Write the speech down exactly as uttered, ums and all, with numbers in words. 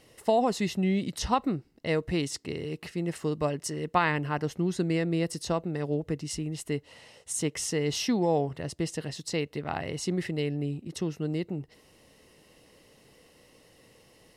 forholdsvis nye i toppen af europæisk øh, kvindefodbold. Bayern har dog snuset mere og mere til toppen af Europa de seneste seks syv år. Deres bedste resultat, det var semifinalen i, i to tusind nitten.